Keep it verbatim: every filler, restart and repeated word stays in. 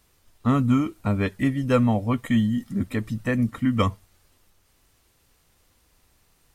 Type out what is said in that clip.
Un d'eux avait évidemment recueilli le capitaine Clubin.